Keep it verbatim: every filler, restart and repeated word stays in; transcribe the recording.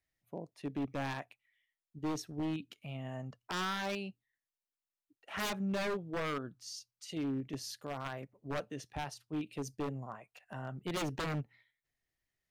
to be back this week, and I have no words to describe what this past week has been like. Um, it has been